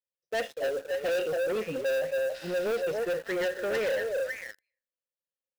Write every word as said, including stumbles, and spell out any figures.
especially with the pay is reasonable and the work is good for your career.